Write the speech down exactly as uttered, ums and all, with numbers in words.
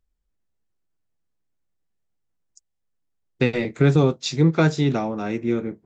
네, 그래서 지금까지 나온 아이디어를